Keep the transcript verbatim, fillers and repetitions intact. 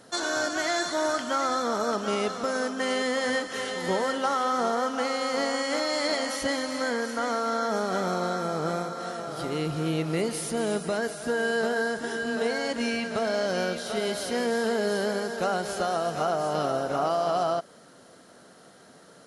गुलाम बने गुलाम सिमना, यही निस्बत मेरी बख्शिश का सहारा।